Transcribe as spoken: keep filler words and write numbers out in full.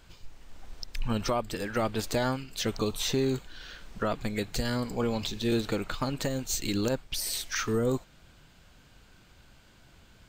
I'm gonna drop drop this down, circle two, dropping it down. What I want to do is go to contents, ellipse, stroke,